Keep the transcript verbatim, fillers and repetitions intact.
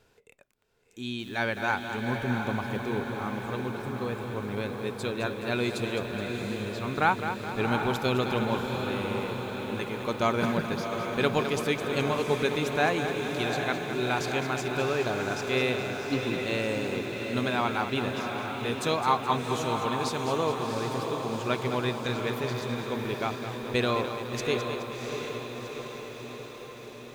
Y la verdad, yo multo un montón más que tú. A lo mejor multo cinco veces por nivel. De hecho, ya, ya lo he dicho yo, me, me deshonra, pero me he puesto el otro modo de, de que el contador de muertes. Pero porque estoy en modo completista y quiero sacar las gemas y todo, y la verdad es que eh, no me daban las vidas. De hecho, aunque poniendo ese modo, como dices tú, como solo hay que morir tres veces, es muy complicado. Pero es que